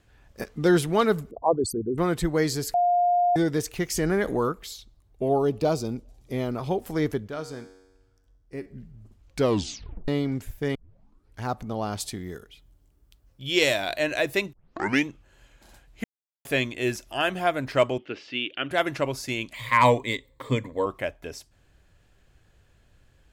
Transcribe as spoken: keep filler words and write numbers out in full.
There's one of, obviously, there's one of two ways this, either this kicks in and it works, or it doesn't. And hopefully if it doesn't, it does the same thing happen the last two years. Yeah, and I think, I mean, here's the thing is I'm having trouble to see, I'm having trouble seeing how it could work at this.